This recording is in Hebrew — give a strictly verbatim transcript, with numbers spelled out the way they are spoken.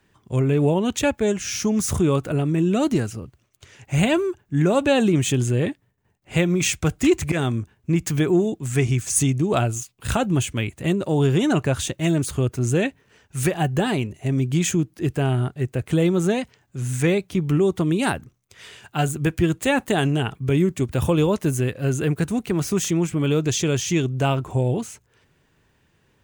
או לוורנר צ'פל שום זכויות על המלודיה הזאת. הם לא הבעלים של זה, הם משפטית גם נתבעו והפסידו, אז חד משמעית, אין עוררין על כך שאין להם זכויות על זה, ועדיין הם הגישו את, ה, את הקליים הזה, וקיבלו אותו מיד. אז בפרטי הטענה ביוטיוב, אתה יכול לראות את זה, אז הם כתבו כי הם עשו שימוש במלודיה של השיר Dark Horse,